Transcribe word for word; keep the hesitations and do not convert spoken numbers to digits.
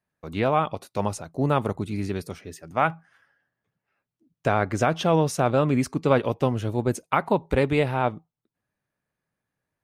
diela od Thomasa Kuhna v roku devätnásťstošesťdesiatdva, tak začalo sa veľmi diskutovať o tom, že vôbec ako prebieha